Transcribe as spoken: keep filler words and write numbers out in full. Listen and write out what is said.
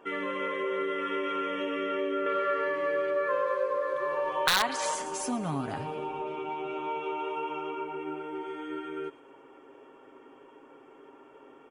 Ars sonora.